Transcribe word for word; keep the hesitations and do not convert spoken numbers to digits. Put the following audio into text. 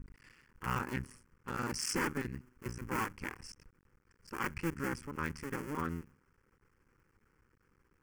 Uh, and uh, seven is the broadcast. So I P address one ninety-two dot one